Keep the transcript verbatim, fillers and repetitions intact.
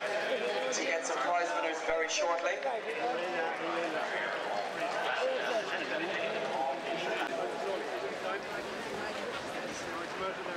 to get some prize winners very shortly.